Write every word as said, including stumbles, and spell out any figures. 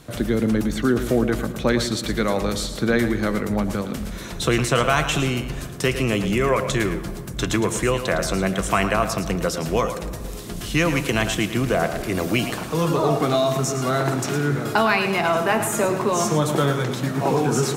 have to go to maybe three or four different places to get all this. Today we have it in one building. So instead of actually taking a year or two to do a field test and then to find out something doesn't work, here we can actually do that in a week. I love the open office environment too. Oh, I know. That's so cool. So much better than cubicles.